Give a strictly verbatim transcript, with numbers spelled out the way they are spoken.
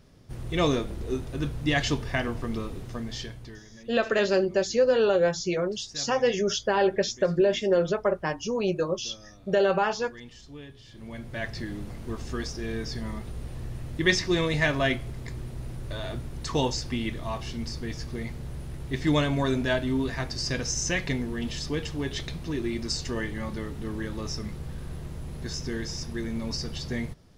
You know, the, the, the actual pattern from the, from the shifter. La presentació d'al·legacions s'ha d'ajustar al que estableixen els apartats u i dos de la base. You basically only had like uh, twelve speed options basically. If you wanted more than that, you had to set a second range switch, which completely destroyed, you know, the, the realism, because there's really no such thing.